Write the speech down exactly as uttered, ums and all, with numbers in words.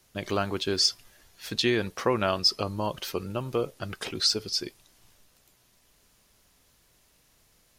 Like languages, Fijian pronouns are marked for number and clusivity.